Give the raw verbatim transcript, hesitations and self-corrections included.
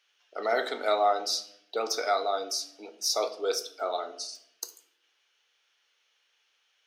American Airlines, Delta Air Lines and Southwest Airlines.